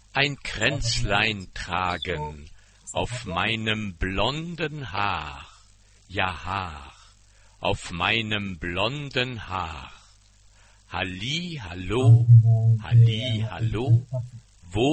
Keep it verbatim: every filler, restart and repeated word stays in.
ein Kränzlein tragen auf meinem blonden Haar, ja Haar, auf meinem blonden Haar. Halli, hallo, halli, hallo,